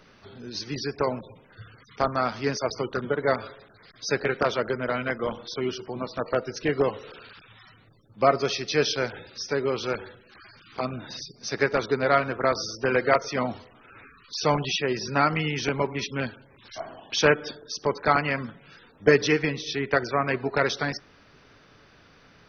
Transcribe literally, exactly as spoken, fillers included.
z wizytą pana Jensa Stoltenberga, sekretarza generalnego Sojuszu Północnoatlantyckiego. Bardzo się cieszę z tego, że pan sekretarz generalny wraz z delegacją są dzisiaj z nami i że mogliśmy przed spotkaniem B dziewięć, czyli tak zwanej bukaresztańskiej